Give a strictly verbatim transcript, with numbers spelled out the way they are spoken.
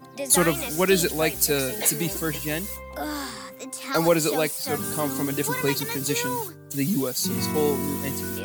sort of what is it like to, to be first gen? Ugh, and what is it like to sort of come from a different place and transition to the U S, so this whole new entity?